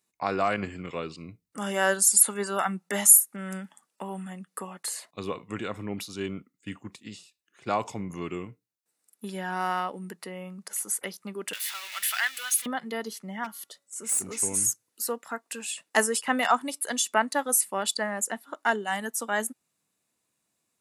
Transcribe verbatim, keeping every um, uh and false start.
alleine hinreisen. Oh ja, das ist sowieso am besten. Oh mein Gott. Also wirklich einfach nur, um zu sehen, wie gut ich klarkommen würde. Ja, unbedingt. Das ist echt eine gute Erfahrung. Und vor allem, du hast niemanden, der dich nervt. Das ist, das ist so praktisch. Also ich kann mir auch nichts Entspannteres vorstellen, als einfach alleine zu reisen.